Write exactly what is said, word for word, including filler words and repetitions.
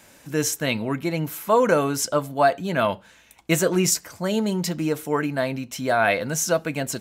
this thing. We're getting photos of what, you know, is at least claiming to be a forty ninety Ti, and this is up against a